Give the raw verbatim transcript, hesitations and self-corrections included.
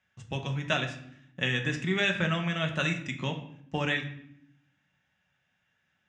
los pocos vitales, eh, describe el fenómeno estadístico por el